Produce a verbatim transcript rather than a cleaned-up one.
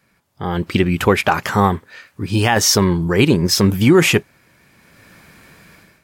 on P W Torch dot com, where he has some ratings, some viewership